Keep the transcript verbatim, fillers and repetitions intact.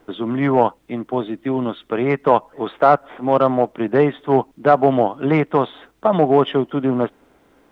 razumljivo in pozitivno sprejeto. Ostati moramo pri dejstvu, da bomo letos, pa mogoče tudi v naslednjem